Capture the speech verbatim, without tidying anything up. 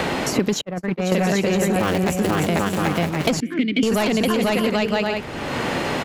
Stupid shit every day. Every day. It's just gonna be like, like, like, like, like.